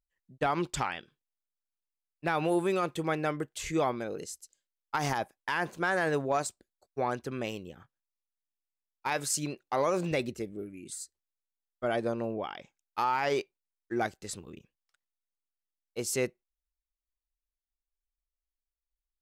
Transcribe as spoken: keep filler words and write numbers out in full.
Dumb Time. Now, moving on to my number two on my list, I have Ant-Man and the Wasp: Quantumania. I've seen a lot of negative reviews, but I don't know why. I like this movie. Is it